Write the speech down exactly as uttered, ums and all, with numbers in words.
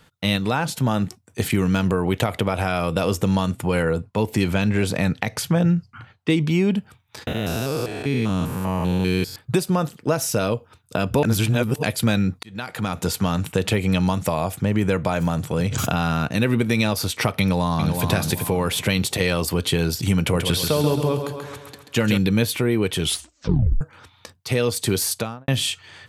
And last month, if you remember, we talked about how that was the month where both the Avengers and X-Men debuted. Uh, this month, less so. Uh, both X-Men did not come out this month. They're taking a month off. Maybe they're bi-monthly. Uh, and everything else is trucking along. along. Fantastic Four, Strange Tales, which is Human Torch's solo book. Journey into Mystery, which is Thor. Tales to Astonish,